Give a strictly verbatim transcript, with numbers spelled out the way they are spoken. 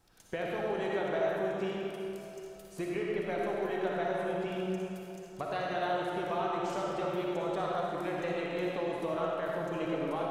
पैसों को लेकर बहस हुई थी, सिगरेट के पैसों को लेकर बहस हुई थी। बताया जा रहा है उसके बाद एक शख्स जब ये पहुंचा था सिगरेट लेने के लिए तो उस दौरान पैसों को लेकर विवाद